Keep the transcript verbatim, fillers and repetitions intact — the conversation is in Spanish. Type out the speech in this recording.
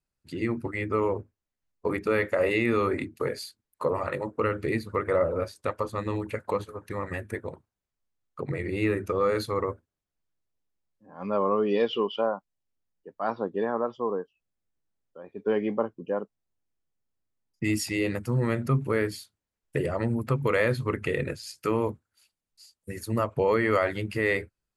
aquí un poquito, un poquito decaído y pues con los ánimos por el piso, porque la verdad se están pasando muchas cosas últimamente con, con mi vida y todo eso, bro. Anda, bro, y eso, o sea, ¿qué pasa? ¿Quieres hablar sobre eso? Sabes que estoy aquí para escucharte. Sí, sí, en estos momentos pues te llamo justo por eso, porque necesito, necesito un apoyo, alguien que,